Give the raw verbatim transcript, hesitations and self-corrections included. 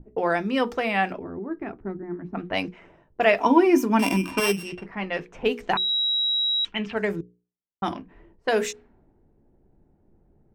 or a meal plan or a workout program or something. But I always want to encourage you to kind of take that and sort of own. So